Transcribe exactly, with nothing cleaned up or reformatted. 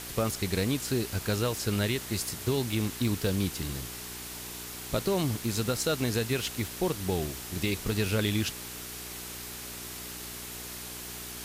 испанской границы оказался на редкость долгим и утомительным. Потом, из-за досадной задержки в Портбоу, где их продержали лишь